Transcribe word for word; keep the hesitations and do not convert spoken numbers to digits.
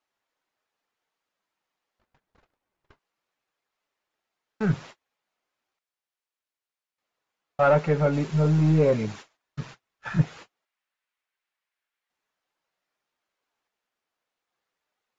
Mm, Para que no, li- no lideren.